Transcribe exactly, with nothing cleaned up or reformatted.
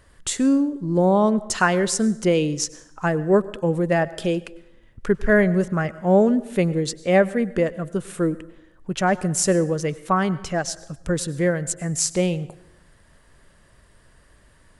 Two long, tiresome days I worked over that cake, preparing with my own fingers every bit of the fruit, which I consider was a fine test of perseverance and staying